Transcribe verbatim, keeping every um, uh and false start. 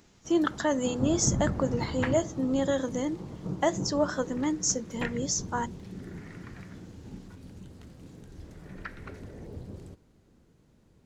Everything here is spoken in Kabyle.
Tineqqadin-is akked lḥilat n yiɣiɣden ad ttwaxedment s ddheb yeṣfan.